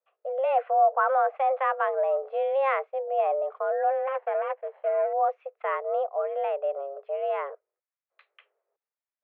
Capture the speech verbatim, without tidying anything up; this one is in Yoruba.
Ilé-ìfowópamọ́ Central Bank Nigeria C B N nìkan ló láṣẹ láti fi owó síta ní orílẹ̀-èdè Nàìjíríà.